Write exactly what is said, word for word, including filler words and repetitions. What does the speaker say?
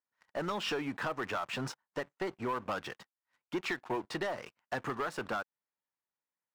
and they'll show you coverage options that fit your budget. Get your quote today at Progressive dot com.